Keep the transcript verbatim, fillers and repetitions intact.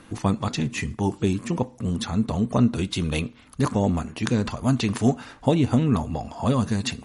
部分或者全部被中國共產黨軍隊佔領，一個民主嘅台灣政府可以喺流亡海外嘅情